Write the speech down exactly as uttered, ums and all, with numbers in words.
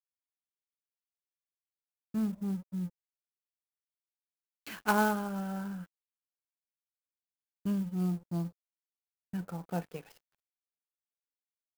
うんうんうん。ああ。うんうんうん。なんか分かる気がし